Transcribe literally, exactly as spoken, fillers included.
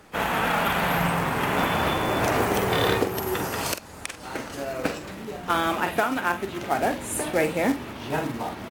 Um, I found the Apogee products right here.